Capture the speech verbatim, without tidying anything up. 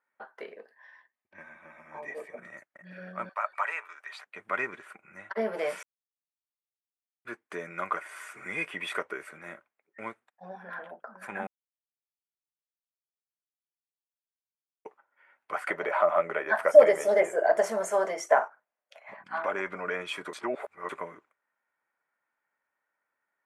っていう。うんですよね。うん、バ, バレー部でしたっけ？バレー部ですもんね。バレー部です。部ってなんかすげえ厳しかったですよね。そうなのかな。そのバスケ部で半々ぐらいで使ってる。そうですそうです。私もそうでした。バレー部の練習とかして、おっ、